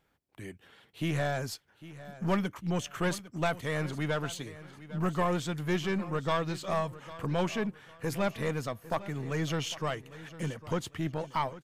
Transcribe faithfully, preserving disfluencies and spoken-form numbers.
dude. He has, he has one of the most crisp left hands we've ever seen. Regardless of division, regardless of promotion, his left hand is a fucking laser strike, and it puts people out.